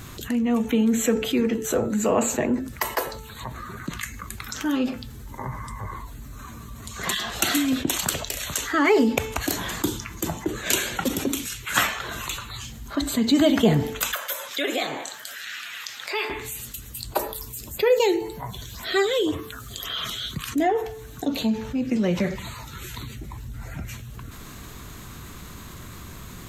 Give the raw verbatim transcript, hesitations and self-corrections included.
I know, being so cute, it's so exhausting. Hi. Hi. Hi. What's that? Do that again. Do it again. Come. Do it again. Hi. No? Okay, maybe later.